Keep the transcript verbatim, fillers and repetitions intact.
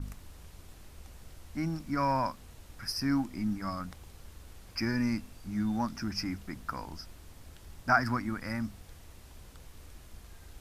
In your pursuit, in your journey, you want to achieve big goals. That is what you aim